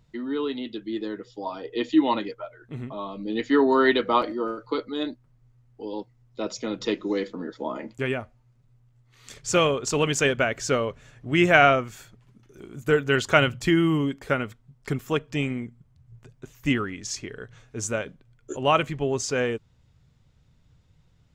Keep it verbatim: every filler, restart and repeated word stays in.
you really need to be there to fly if you want to get better. Mm-hmm. Um, and if you're worried about your equipment, well, that's going to take away from your flying. Yeah, yeah. So, so let me say it back. So we have there. There's kind of two kind of conflicting theories here. Is that a lot of people will say